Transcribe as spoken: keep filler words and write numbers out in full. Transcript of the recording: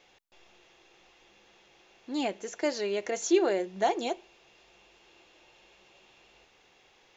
нет ты скажи я красивая да нет